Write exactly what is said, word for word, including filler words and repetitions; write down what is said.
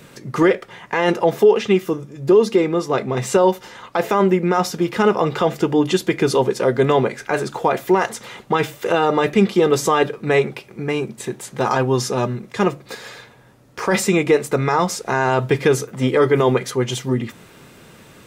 grip, and unfortunately for those gamers like myself, I found the mouse to be kind of uncomfortable just because of its ergonomics. As it's quite flat, my uh, my pinky on the side make, made it that I was um, kind of pressing against the mouse uh, because the ergonomics were just really